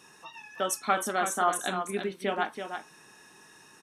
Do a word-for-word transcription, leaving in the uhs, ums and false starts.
those parts of ourselves and really feel that feel that